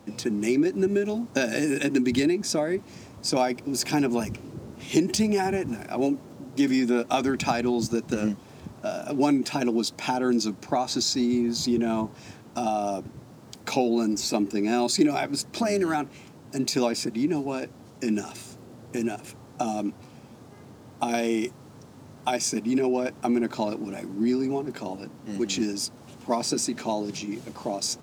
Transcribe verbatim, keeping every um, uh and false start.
to name it in the middle, uh, at the beginning, sorry. So I was kind of like hinting at it, and I won't give you the other titles that the, mm-hmm. uh, one title was Patterns of Processes, you know, uh, colon something else. You know, I was playing around until I said, you know what, enough, enough. Um, I, I said, you know what, I'm going to call it what I really want to call it, mm-hmm. which is process ecology across